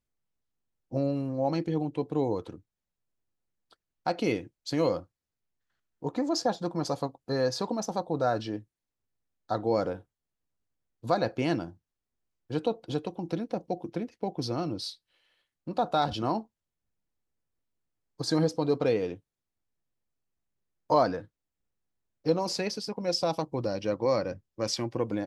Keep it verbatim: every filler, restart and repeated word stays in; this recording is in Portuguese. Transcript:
Um homem perguntou para o outro: Aqui, senhor, o que você acha de eu começar a facu- eh, se eu começar a faculdade agora, vale a pena? Já tô, já tô com trinta e pouco, trinta e poucos anos. Não tá tarde, não? O senhor respondeu para ele: Olha, eu não sei se você começar a faculdade agora vai ser um problema,